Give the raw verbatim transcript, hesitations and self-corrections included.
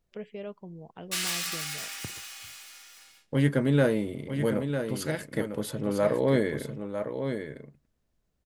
prefiero como algo más de humor. Oye Camila, y Oye bueno, Camila, tú y sabes que bueno, pues a lo tú sabes largo que pues a de, lo largo de